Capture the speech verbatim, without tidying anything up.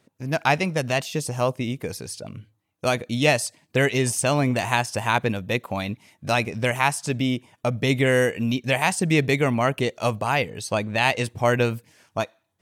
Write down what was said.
No, I think that that's just a healthy ecosystem. Like, yes, there is selling that has to happen of Bitcoin. Like, there has to be a bigger, there has to be a bigger market of buyers. Like, that is part of, like,